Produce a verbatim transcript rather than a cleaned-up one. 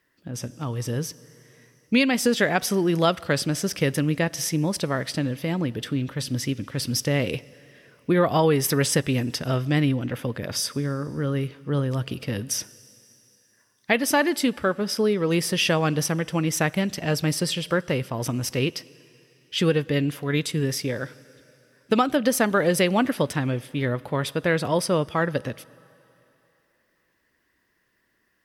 as it always is. Me and my sister absolutely loved Christmas as kids, and we got to see most of our extended family between Christmas Eve and Christmas Day. We were always the recipient of many wonderful gifts. We were really, really lucky kids. I decided to purposely release the show on December twenty-second as my sister's birthday falls on this date. She would have been forty-two this year. The month of December is a wonderful time of year, of course, but there's also a part of it that